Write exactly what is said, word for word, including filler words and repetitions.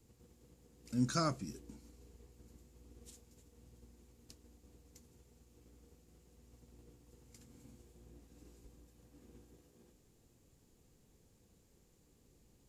and copy it.